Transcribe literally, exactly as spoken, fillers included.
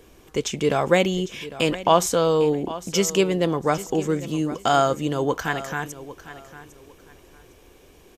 that you did already, you did already and, also and also just giving them a rough overview them a rough of, you know, what kind of content